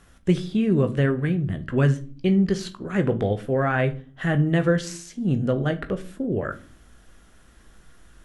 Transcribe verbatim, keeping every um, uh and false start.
The hue of their raiment was indescribable, for I had never seen the like before.